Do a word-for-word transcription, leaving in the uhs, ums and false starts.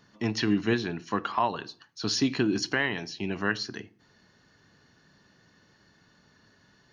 into revision for college so she could experience university.